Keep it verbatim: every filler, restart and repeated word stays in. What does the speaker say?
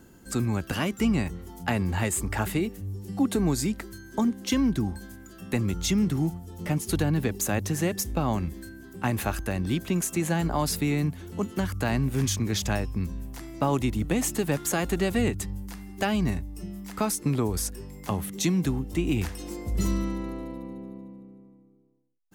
So nur drei Dinge: einen heißen Kaffee, gute Musik und Jimdo. Denn mit Jimdo kannst du deine Webseite selbst bauen. Einfach dein Lieblingsdesign auswählen und nach deinen Wünschen gestalten. Bau dir die beste Webseite der Welt. Deine. Kostenlos auf jimdo punkt de.